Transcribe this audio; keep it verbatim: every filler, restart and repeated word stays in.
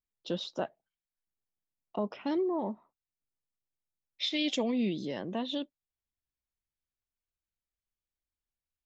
就是在 Okamo 是一种语言，但是